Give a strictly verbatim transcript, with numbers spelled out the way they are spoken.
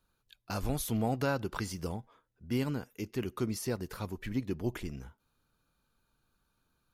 Avant son mandat de président, Byrne était le commissaire des travaux publics de Brooklyn.